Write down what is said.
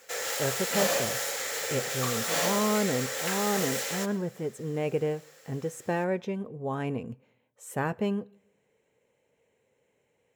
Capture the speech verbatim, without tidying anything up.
their potential. It drones on and on and on with its negative and disparaging whining, sapping